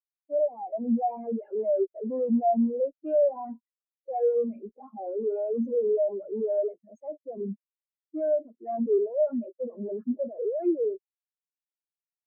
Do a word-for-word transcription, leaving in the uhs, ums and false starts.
Thế là đâm ra dạo này phải đi lên mấy cái kênh mạng xã hội gì đấy thì mọi người là khảo sát mình, chứ thật ra thì mối quan hệ của bọn mình không có đủ nhiều.